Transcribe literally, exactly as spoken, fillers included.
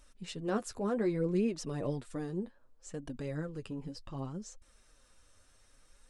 "You should not squander your leaves, my old friend," said the bear, licking his paws.